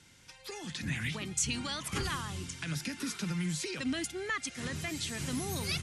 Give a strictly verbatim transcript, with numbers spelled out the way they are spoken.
Extraordinary. When two worlds collide. I must get this to the museum. The most magical adventure of them all.